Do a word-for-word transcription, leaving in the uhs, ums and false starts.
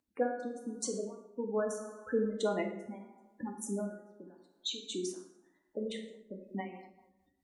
God listening to the wonderful voice of Queen Madonna, whose name becomes synonymous with that of Choo Choo Song, the which was made.